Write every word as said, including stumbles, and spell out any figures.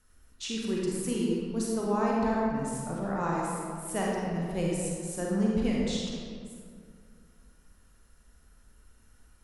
Chiefly to see was the wide darkness of her eyes, set in a face suddenly pinched